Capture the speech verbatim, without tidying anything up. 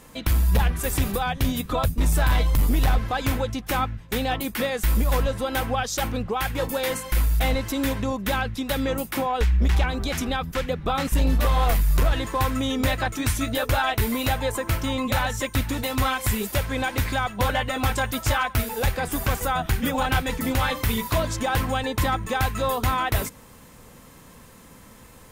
That sexy body caught me sight. Me love how you wet it up in a the place. Me always wanna wash up and grab your waist. Anything you do, girl, in the miracle. Me can't get enough for the bouncing ball. Roll it for me, make a twist with your body. Me love your sexy thing, girl, shake it to the maxi. Stepping at the club, all of them are chatty chatty. Like a superstar, me wanna make me wifey. Coach, girl, when it up, girl, go harder.